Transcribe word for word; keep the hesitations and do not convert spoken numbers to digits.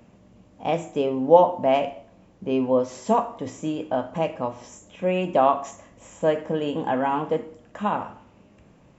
as they walked back they were shocked to see a pack of stray dogs circling around the car